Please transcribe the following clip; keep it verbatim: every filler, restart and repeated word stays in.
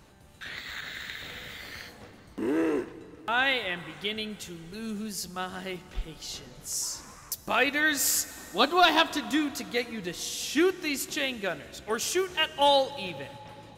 I am beginning to lose my patience. Spiders, what do I have to do to get you to shoot these chain gunners? Or shoot at all even?